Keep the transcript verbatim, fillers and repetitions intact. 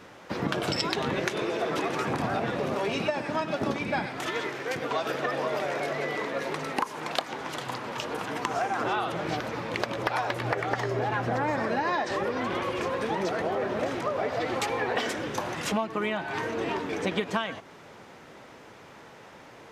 Toguita, ¿cuánto toguita? Come on, Karina. Take your time.